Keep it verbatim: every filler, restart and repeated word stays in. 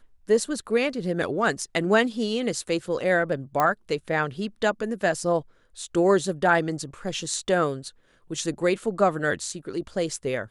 This was granted him at once, and when he and his faithful Arab embarked, they found heaped up in the vessel stores of diamonds and precious stones, which the grateful governor had secretly placed there.